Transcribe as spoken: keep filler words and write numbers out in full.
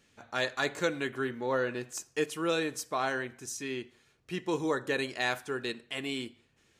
I, I couldn't agree more, and it's it's really inspiring to see people who are getting after it in any